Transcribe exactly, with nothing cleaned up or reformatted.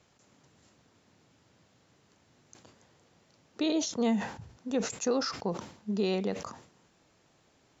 песня девчушку гелик